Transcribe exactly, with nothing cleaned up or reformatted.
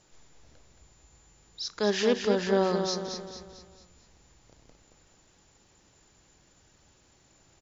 Скажи, пожалуйста.